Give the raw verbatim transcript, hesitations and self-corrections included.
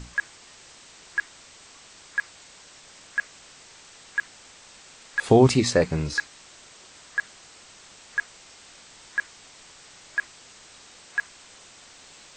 Forty seconds.